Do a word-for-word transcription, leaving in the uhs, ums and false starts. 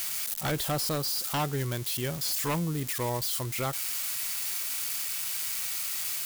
Althusser's argument here strongly draws from Jacques